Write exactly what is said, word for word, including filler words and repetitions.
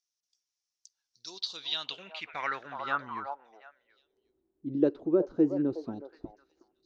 D'autres viendront qui parleront bien mieux. Il la trouva très innocente.